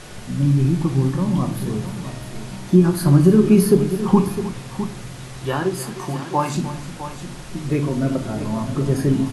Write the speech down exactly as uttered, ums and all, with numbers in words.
मैं यही तो बोल रहा हूँ आपसे कि आप समझ रहे हो कि इससे फूड यार इससे फूड पॉइजन। देखो मैं बता रहा हूँ आपको, जैसे